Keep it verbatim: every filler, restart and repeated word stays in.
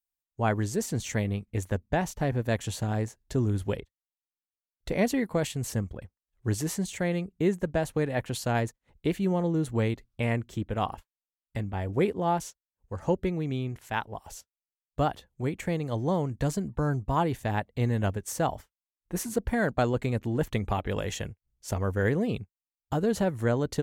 Why resistance training is the best type of exercise to lose weight. To answer your question simply, resistance training is the best way to exercise if you want to lose weight and keep it off. And by weight loss, we're hoping we mean fat loss. But weight training alone doesn't burn body fat in and of itself. This is apparent by looking at the lifting population. Some are very lean. Others have relatively